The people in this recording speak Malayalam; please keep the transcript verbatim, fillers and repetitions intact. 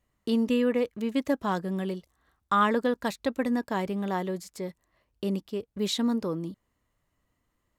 ഇന്ത്യയുടെ വിവിധ ഭാഗങ്ങളിൽ ആളുകൾ കഷ്ടപ്പെടുന്ന കാര്യങ്ങൾ ആലോചിച്ച് എനിക്ക് വിഷമം തോന്നി.